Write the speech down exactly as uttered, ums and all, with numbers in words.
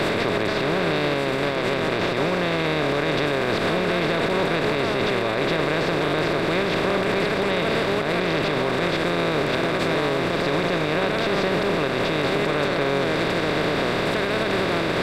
Sotto presiune, sotto presiune, mă regele răspunde și de acolo cred că este ceva. Aici vrea să vorbească cu el și probabil că îi spune, ai grijă ce vorbești, că se uită mirat ce se întâmplă, de ce e supărat că